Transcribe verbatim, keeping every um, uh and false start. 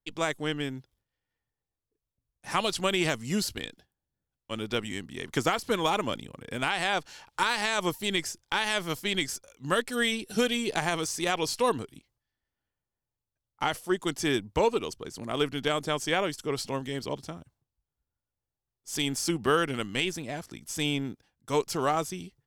black women, how much money have you spent on the W N B A? Because I've spent a lot of money on it, and I have I have a Phoenix I have a Phoenix Mercury hoodie. I have a Seattle Storm hoodie. I frequented both of those places. When I lived in downtown Seattle, I used to go to Storm games all the time. Seen Sue Bird, an amazing athlete. Seen Goat Tarazi,